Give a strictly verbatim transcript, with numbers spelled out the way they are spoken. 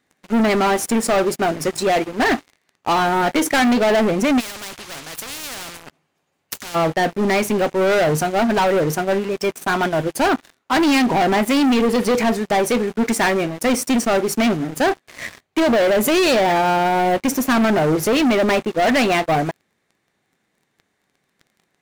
ब्रुनाईमा still सर्भिसमा हुनुहुन्छ जिआरयुमा त्यस कारणले गर्दाखेरि चाहिँ मेरो माइती घरमा चाहिँ उता ब्रुनाई सिङ्गापुरहरूसँग लाउरेहरूसँग रिलेटेड सामानहरू छ अनि यहाँ घरमा चाहिँ मेरो चाहिँ जेठाजु दाइ चाहिँ ब्रिटिस आर्मी हुनुहुन्छ स्टिल सर्भिसमै हुनुहुन्छ त्यो भएर चाहिँ त्यस्तो सामानहरू चाहिँ मेरो माइती घर र यहाँ घरमा